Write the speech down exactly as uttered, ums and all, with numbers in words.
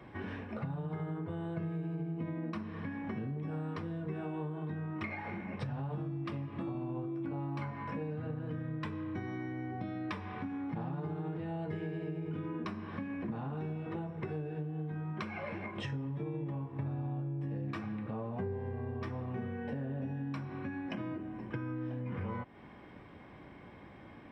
가만히 눈 감으면 잡힐 것 같은 아련히 마음 아픈 추억 같은 것들